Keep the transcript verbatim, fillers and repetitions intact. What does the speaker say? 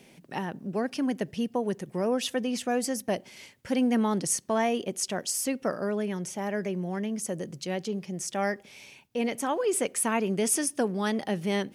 uh, working with the people, with the growers for these roses, but putting them on display. It starts super early on Saturday morning so that the judging can start. And it's always exciting. This is the one event